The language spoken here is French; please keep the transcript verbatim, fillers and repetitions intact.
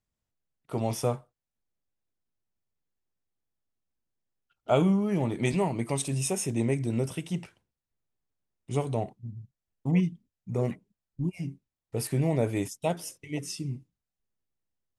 Comment ça? Ah oui, oui, oui, on les... Mais non, mais quand je te dis ça, c'est des mecs de notre équipe. Genre dans... Oui, dans... Oui, parce que nous, on avait STAPS et médecine.